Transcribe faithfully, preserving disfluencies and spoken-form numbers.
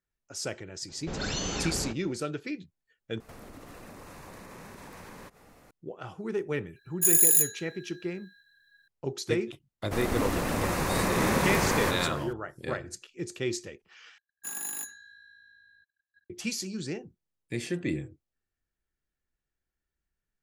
a second S E C title. T C U was undefeated. And who are they? Wait a minute. Who did they get in their championship game? Oak State? I think it'll be Kansas State. Now. Sorry, you're right. Yeah. Right. It's it's K-State. T C U's in. They should be in.